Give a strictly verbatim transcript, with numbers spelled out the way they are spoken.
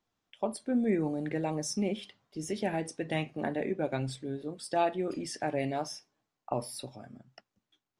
Trotz Bemühungen gelang es nicht, die Sicherheitsbedenken an der Übergangslösung Stadio Is Arenas auszuräumen.